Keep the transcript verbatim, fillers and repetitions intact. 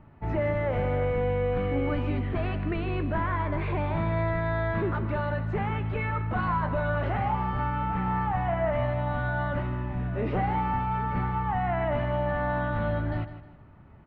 Would you take me by the hand? I'm gonna take you by the hand. Hand.